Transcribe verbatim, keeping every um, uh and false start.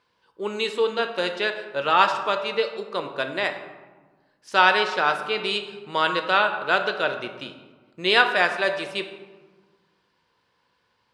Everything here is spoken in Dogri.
उन्नी सौ न्हत्तर च राश्ट्रपति दे हुकम कन्नै सारे शासकें दी मान्यता रद्द करी दित्ती। नेहा फैसला जिसी